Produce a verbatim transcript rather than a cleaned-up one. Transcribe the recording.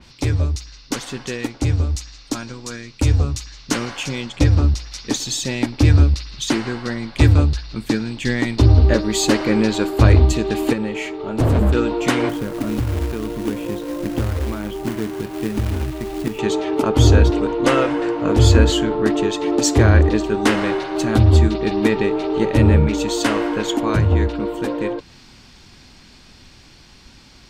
give up, what's today, give up, find a way, give up, no change, give up, it's the same, give up, see the rain, give up, I'm feeling drained. Every second is a fight to the finish, unfulfilled dreams or unfulfilled wishes, the dark minds rooted within the fictitious, obsessed with love, obsessed with riches, the sky is the limit, time to admit it, your enemy's yourself, that's why you're conflicted.